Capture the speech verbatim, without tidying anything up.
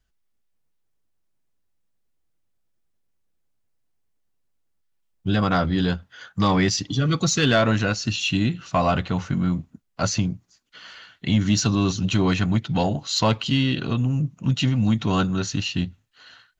Mulher Maravilha. Não, esse já me aconselharam já assistir, falaram que é um filme, assim, em vista dos de hoje é muito bom, só que eu não, não tive muito ânimo de assistir.